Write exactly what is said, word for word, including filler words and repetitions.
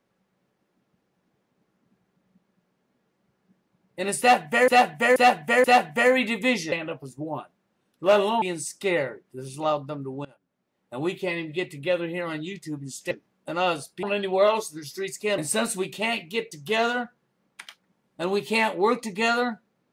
And it's that very, that very, that very, that very division stand up as one. Let alone being scared. This has allowed them to win. And we can't even get together here on YouTube instead. And us, people anywhere else in the streets can. And since we can't get together, and we can't work together,